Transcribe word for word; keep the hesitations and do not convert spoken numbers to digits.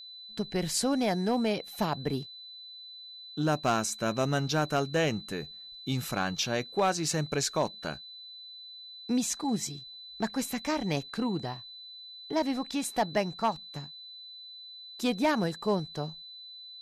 persone a nome Fabri. La pasta va mangiata al dente. In Francia è quasi sempre scotta. Mi scusi, ma questa carne è cruda. L'avevo chiesta ben cotta. Chiediamo il conto?